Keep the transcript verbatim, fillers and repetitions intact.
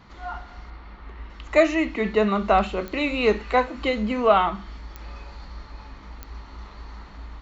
Скажи, тетя Наташа, привет, как у тебя дела?